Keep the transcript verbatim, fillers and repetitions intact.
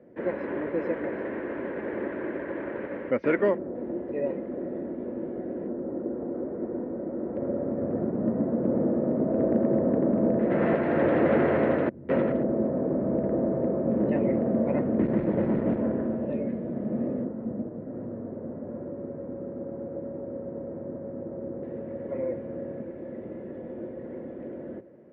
No te acercas. ¿Me acerco? Sí, dale.